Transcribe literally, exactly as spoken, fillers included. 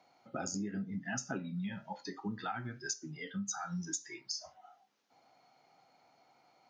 basieren in erster Linie auf der Grundlage des binären Zahlensystems.